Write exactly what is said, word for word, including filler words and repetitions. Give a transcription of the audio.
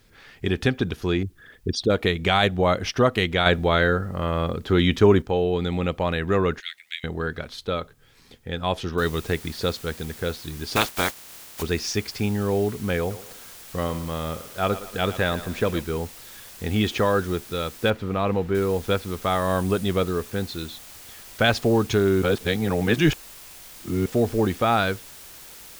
It attempted to flee. It stuck a guide wire, struck a guide wire uh, to a utility pole, and then went up on a railroad track embankment where it got stuck. And officers were able to take the suspect into custody. The suspect was a sixteen-year-old male from uh, out of out of town from Shelbyville, and he is charged with uh, theft of an automobile, theft of a firearm, litany of other offenses. Fast forward to you know four forty-five.